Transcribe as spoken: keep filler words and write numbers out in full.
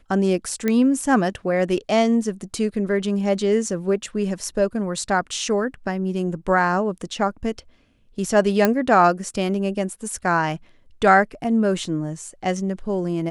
On the extreme summit, where the ends of the two converging hedges of which we have spoken were stopped short by meeting the brow of the chalk pit, he saw the younger dog standing against the sky, dark and motionless as Napoleon